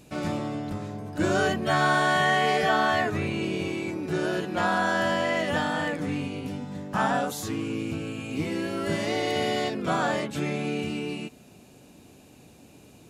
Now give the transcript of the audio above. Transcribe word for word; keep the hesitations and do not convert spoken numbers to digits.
Good night, Irene, good night, Irene, I'll see you in my dreams.